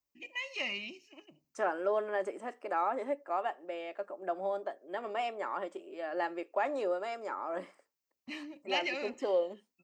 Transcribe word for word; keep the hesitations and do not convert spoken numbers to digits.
Nói gì? Chuẩn luôn là chị thích cái đó, chị thích có bạn bè, có cộng đồng hôn. Tận nếu mà mấy em nhỏ thì chị làm việc quá nhiều với mấy em nhỏ rồi. Làm việc trên trường.